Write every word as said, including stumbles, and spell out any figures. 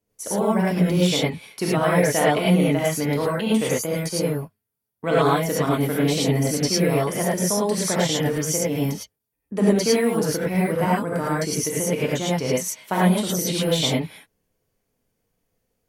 or recommendation to buy or sell any investment or interest thereto. Reliance upon information in this material is at the sole discretion of the recipient. The material was prepared without regard to specific objectives, financial situation,